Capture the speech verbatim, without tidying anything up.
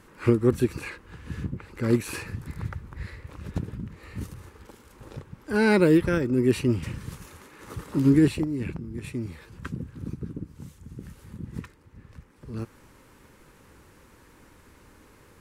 Gorczyk K X. A rajka jednego się nie. Drugie się nie, drugie się nie.